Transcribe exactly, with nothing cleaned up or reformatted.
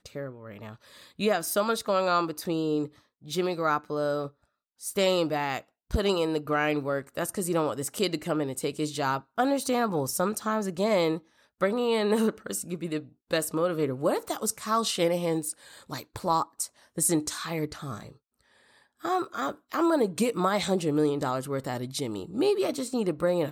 terrible right now. You have so much going on between Jimmy Garoppolo staying back, putting in the grind work. That's because you don't want this kid to come in and take his job. Understandable. Sometimes, again, bringing in another person could be the best motivator. What if that was Kyle Shanahan's like plot this entire time? Um, I'm, I'm going to get my one hundred million dollars worth out of Jimmy. Maybe I just need to bring in a